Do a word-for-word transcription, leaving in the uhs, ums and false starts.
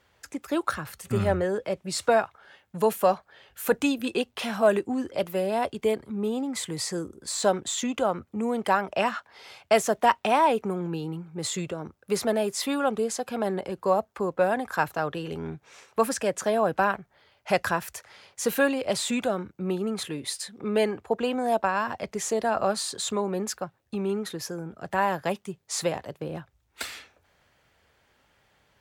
drivkraft, det mm. her med, at vi spørger, hvorfor? Fordi vi ikke kan holde ud at være i den meningsløshed, som sygdom nu engang er. Altså, der er ikke nogen mening med sygdom. Hvis man er i tvivl om det, så kan man gå op på børnekræftafdelingen. Hvorfor skal et treårigt barn have kræft? Selvfølgelig er sygdom meningsløst, men problemet er bare, at det sætter os små mennesker i meningsløsheden, og der er rigtig svært at være.